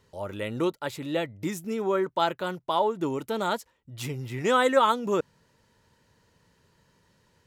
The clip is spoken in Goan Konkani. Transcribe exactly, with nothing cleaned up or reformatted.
ऑर्लांडोंत आशिल्ल्या डिस्नी वर्ल्ड पार्कांत पावल दवरतनाच झिणझिण्यो आयल्यो आंगभर.